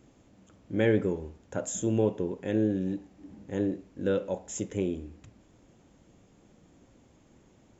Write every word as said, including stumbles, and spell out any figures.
Marigold Tatsumoto and and L'Occitane